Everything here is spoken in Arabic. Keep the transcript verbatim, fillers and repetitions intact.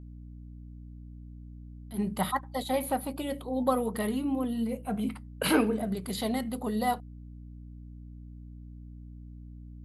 انت حتى شايفة فكرة اوبر وكريم والابليك والابليكيشنات دي كلها